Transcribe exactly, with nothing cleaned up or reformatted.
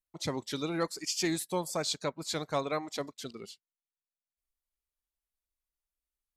mı çabuk çıldırır yoksa iç içe yüz ton saçlı kaplı çanı kaldıran mı çabuk çıldırır?